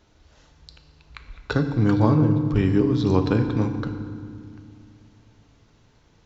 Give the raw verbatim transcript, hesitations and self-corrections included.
как у миланы появилась золотая кнопка